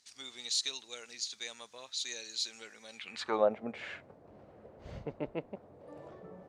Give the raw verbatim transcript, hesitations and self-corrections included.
moving a skill to where it needs to be on my boss. So yeah, it is inventory management, skill management.